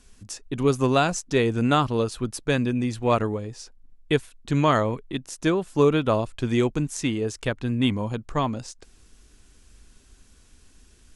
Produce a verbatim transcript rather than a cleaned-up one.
It was the last day the Nautilus would spend in these waterways. If, tomorrow, it still floated off to the open sea as Captain Nemo had promised.